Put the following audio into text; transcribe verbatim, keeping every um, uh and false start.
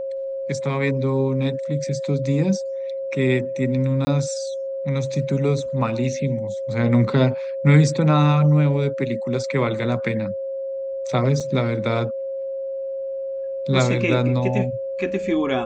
He estado viendo Netflix estos días que tienen unas, unos títulos malísimos. O sea, nunca, no he visto nada nuevo de películas que valga la pena. ¿Sabes? La verdad, No la sé, ¿qué, verdad qué, qué no. te, qué te figura?